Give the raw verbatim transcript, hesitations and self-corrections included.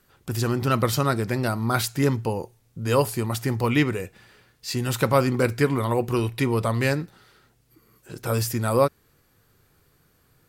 Precisamente una persona que tenga más tiempo de ocio, más tiempo libre, si no es capaz de invertirlo en algo productivo también, está destinado a